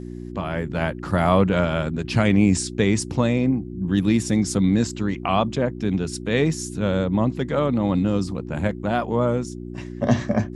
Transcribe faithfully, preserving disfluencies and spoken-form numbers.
by that crowd. Uh, the Chinese space plane releasing some mystery object into space uh, a month ago. No one knows what the heck that was.